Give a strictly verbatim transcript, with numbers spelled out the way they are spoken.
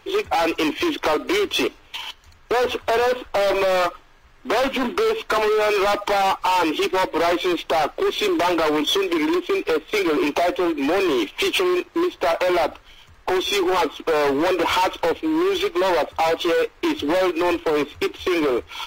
and in physical beauty. There's um, uh, Belgium-based Cameroonian rapper and hip-hop rising star Kosi Mbanga will soon be releasing a single entitled Money, featuring Mister Elap. Kosi, who has uh, won the hearts of music lovers out here, is well known for his hit single